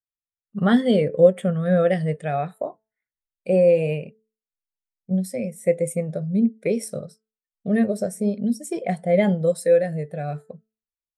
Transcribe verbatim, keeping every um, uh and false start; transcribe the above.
Más de ocho o nueve horas de trabajo, eh, no sé, setecientos mil pesos, una cosa así. No sé si hasta eran doce horas de trabajo.